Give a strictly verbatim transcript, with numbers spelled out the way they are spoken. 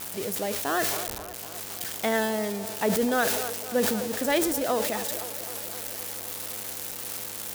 is like that. And I did not, like, because I used to say, oh, okay, I have to go.